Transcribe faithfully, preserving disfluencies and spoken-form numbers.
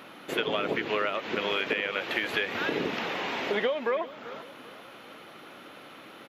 Said a lot of people are out in the middle of the day on a Tuesday. How's it going, bro?